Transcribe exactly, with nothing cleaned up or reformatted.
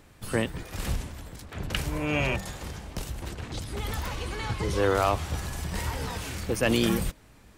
Print. Mm. Zero. Does any